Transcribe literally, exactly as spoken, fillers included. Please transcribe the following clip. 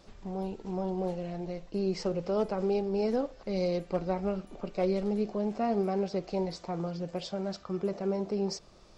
muy, muy, muy grande. Y sobre todo también miedo eh, por darnos, porque ayer me di cuenta en manos de quién estamos, de personas completamente insensibles